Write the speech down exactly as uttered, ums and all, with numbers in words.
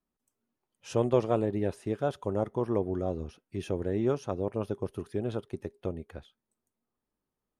Son dos galerías ciegas con arcos lobulados y sobre ellos adornos de construcciones arquitectónicas.